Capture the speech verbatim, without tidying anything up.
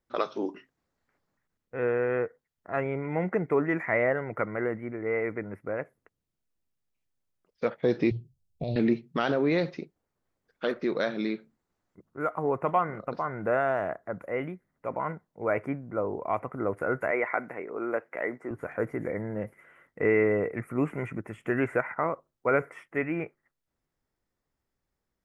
على طول. أه يعني ممكن تقولي الحياة المكملة دي اللي هي ايه بالنسبة لك؟ صحتي، اهلي، معنوياتي. صحتي واهلي. لا هو طبعا طبعا ده أبقالي طبعا، وأكيد لو أعتقد لو سألت أي حد هيقولك عيلتي وصحتي، لأن أه الفلوس مش بتشتري صحة ولا بتشتري